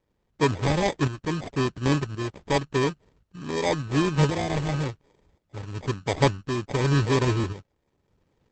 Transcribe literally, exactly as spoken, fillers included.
तुम्हारा income statement देखकर तो मेरा जी घबरा रहा है और मुझे बहुत बेचैनी हो रही है।